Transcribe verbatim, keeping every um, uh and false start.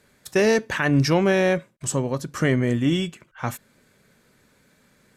هفته پنجم مسابقات پریمیر لیگ، هفته